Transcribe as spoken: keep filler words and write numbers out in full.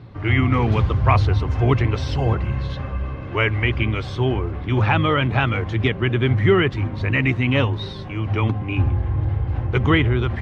Do you know what the process of forging a sword is? When making a sword, you hammer and hammer to get rid of impurities and anything else you don't need. The greater the